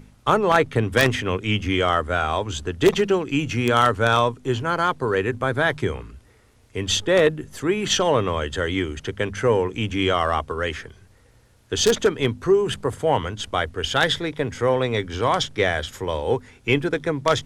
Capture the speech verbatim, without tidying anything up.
Unlike conventional E G R valves, the digital E G R valve is not operated by vacuum. Instead, three solenoids are used to control E G R operation. The system improves performance by precisely controlling exhaust gas flow into the combustion